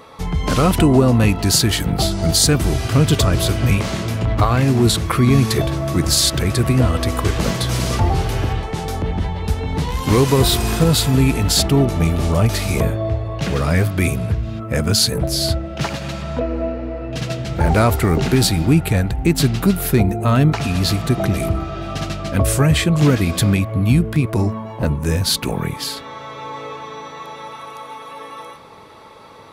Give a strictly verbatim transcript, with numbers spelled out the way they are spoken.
And after well-made decisions and several prototypes of me, I was created with state-of-the-art equipment. Robos personally installed me right here, where I have been ever since. And after a busy weekend, it's a good thing I'm easy to clean and fresh and ready to meet new people and their stories.